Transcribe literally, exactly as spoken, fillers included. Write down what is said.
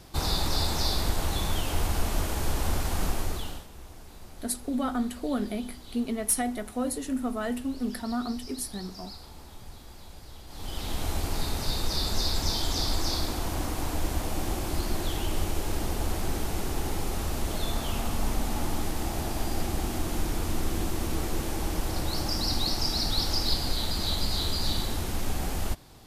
Das Oberamt Hoheneck ging in der Zeit der preußischen Verwaltung im Kammeramt Ipsheim auf.